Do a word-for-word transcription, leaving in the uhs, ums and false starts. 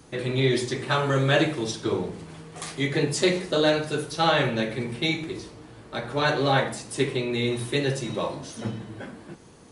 They can use to Canberra Medical School. You can tick the length of time they can keep it. I quite liked ticking the infinity box.